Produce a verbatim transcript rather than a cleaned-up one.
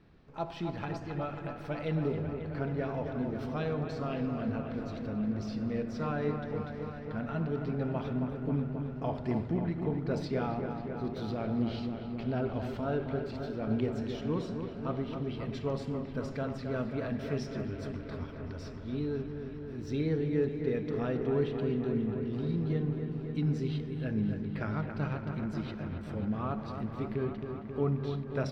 Abschied heißt immer Veränderung, kann ja auch eine Befreiung sein, man hat plötzlich dann ein bisschen mehr Zeit und kann andere Dinge machen, um auch dem Publikum das Jahr sozusagen nicht knall auf Fall plötzlich zu sagen, jetzt ist Schluss, habe ich mich entschlossen, das ganze Jahr wie ein Festival zu betrachten, dass jede Serie der drei durchgehenden Linien in sich einen Charakter hat, in sich ein Format entwickelt und das